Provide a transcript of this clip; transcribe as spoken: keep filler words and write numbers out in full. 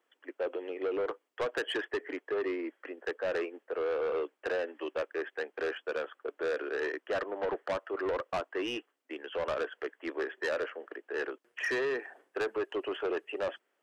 explica domniilor. Toate aceste criterii, printre care intră trendul, dacă este în creștere, în scădere, chiar numărul paturilor A T I din zona respectivă este iarăși un criteriu. Ce trebuie totuși să rețină